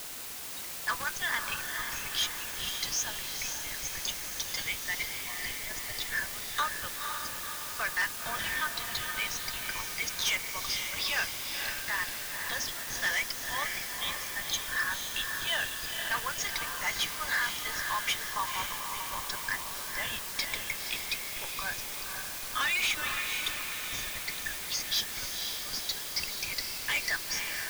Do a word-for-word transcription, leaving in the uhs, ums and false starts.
Now, once you're adding non-fiction, you need to select the details that you want to delete, that is, all details that you have on Outlook. For that, all you have to do is click on this checkbox over here. That does select all the emails that you have in here. Now, once you click that, you will have this option pop up on the bottom, and from there you need to click into focus. Are you sure you need to select the conversation from those two deleted items?